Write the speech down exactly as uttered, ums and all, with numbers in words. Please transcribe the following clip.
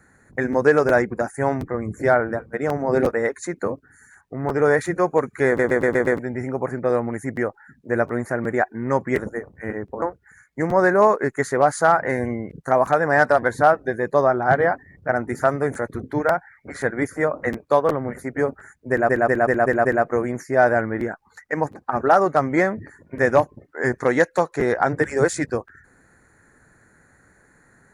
el modelo de la Diputación Provincial de Almería, un modelo de éxito, un modelo de éxito porque el treinta y cinco por ciento de los municipios de la provincia de Almería no pierde eh, población, y un modelo eh, que se basa en trabajar de manera transversal desde todas las áreas, garantizando infraestructura y servicios en todos los municipios de la, de la, de la, de la, de la, de la provincia de Almería. Hemos hablado también de dos eh, proyectos que han tenido éxito